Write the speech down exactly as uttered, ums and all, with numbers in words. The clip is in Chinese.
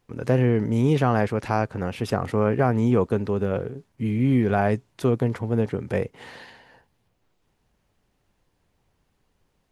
的，但是名义上来说，他可能是想说让你有更多的余裕来做更充分的准备。